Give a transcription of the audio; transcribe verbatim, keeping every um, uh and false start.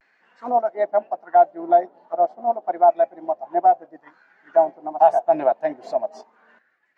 सुनौलो एफएम पत्रकारज्यूलाई र सुनौलो परिवारलाई पनि म धन्यवाद दिँदै बिदा हुन्छु। नमस्कार, धन्यवाद, थ्याङ्क यू सो मच।